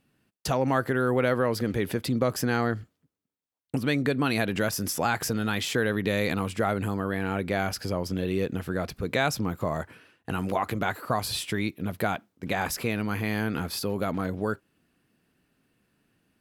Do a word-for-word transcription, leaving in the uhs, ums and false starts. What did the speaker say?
telemarketer or whatever. I was getting paid fifteen bucks an hour. I was making good money. I had to dress in slacks and a nice shirt every day. And I was driving home. I ran out of gas because I was an idiot and I forgot to put gas in my car. And I'm walking back across the street and I've got the gas can in my hand. I've still got my work